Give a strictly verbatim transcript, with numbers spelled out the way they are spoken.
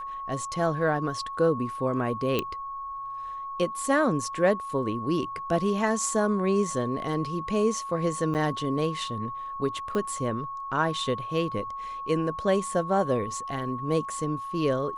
as tell her I must go before my date. It sounds dreadfully weak, but he has some reason, and he pays for his imagination, which puts him, I should hate it, in the place of others, and makes him feel